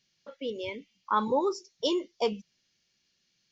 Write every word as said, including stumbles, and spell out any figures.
opinion, are most inexhaustible.